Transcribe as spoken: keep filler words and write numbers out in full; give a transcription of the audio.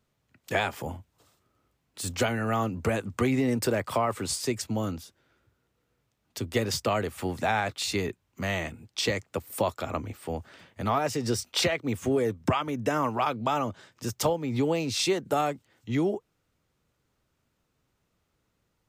Yeah, fool. Just driving around, breathing into that car for six months to get it started, fool. That shit, man, checked the fuck out of me, fool. And all that shit just checked me, fool. It brought me down, rock bottom. Just told me, you ain't shit, dog. You